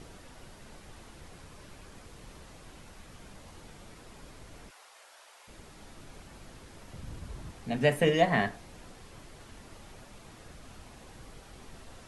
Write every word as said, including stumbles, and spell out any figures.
Em ra sư á hả?